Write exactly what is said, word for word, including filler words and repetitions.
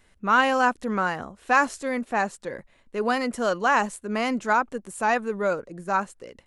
Mile after mile, faster and faster, they went until at last the man dropped at the side of the road, exhausted.